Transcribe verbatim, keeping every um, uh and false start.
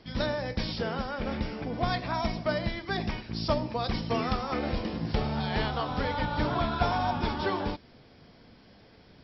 Election, White House, baby, so much fun.